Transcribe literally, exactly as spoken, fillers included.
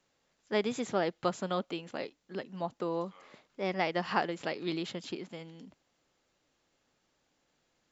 like this is for like personal things like like motto then like the heart is like relationships then